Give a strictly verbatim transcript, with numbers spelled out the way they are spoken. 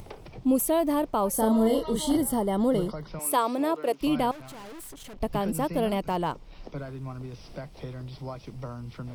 मुसळधार पावसामुळे उशीर झाल्यामुळे सामना प्रति डाव चाळीस षटकांचा करण्यात आला.